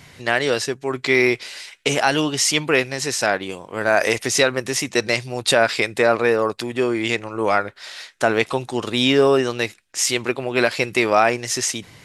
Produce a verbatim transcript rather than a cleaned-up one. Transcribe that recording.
Escenario ese porque es algo que siempre es necesario, ¿verdad? Especialmente si tenés mucha gente alrededor tuyo, vivís en un lugar tal vez concurrido y donde siempre como que la gente va y necesita.